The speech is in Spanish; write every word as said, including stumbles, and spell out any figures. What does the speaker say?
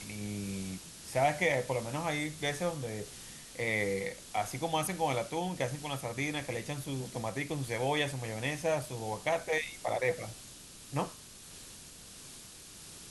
Y sabes que por lo menos hay veces donde, eh, así como hacen con el atún, que hacen con la sardina, que le echan su tomatico, su cebolla, su mayonesa, su aguacate y para arepa, ¿no?